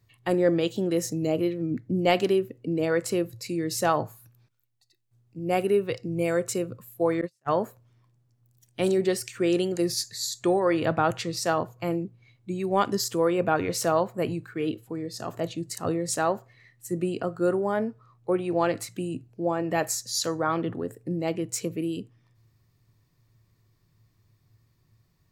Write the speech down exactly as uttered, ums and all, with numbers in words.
and you're making this negative, negative narrative to yourself, negative narrative for yourself, and you're just creating this story about yourself. And do you want the story about yourself that you create for yourself, that you tell yourself, to be a good one? Or do you want it to be one that's surrounded with negativity?